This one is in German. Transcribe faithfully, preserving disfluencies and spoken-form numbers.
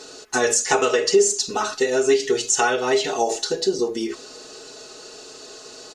Als Kabarettist machte er sich durch zahlreiche Auftritte sowie